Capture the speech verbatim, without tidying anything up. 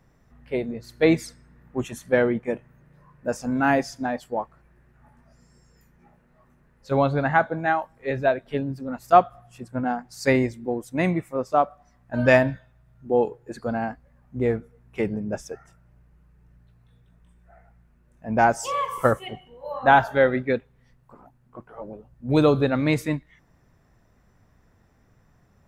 Caitlyn's space, which is very good. That's a nice, nice walk. So what's going to happen now is that Caitlyn's going to stop. She's going to say Bo's name before the stop, and then Bo is going to give Caitlyn the sit. And that's yes, perfect. That's very good. Willow did amazing.